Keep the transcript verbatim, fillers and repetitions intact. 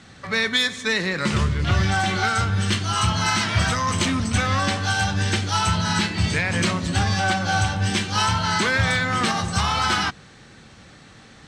Baby said, don't you know you love me? Don't you know? Daddy, don't you know?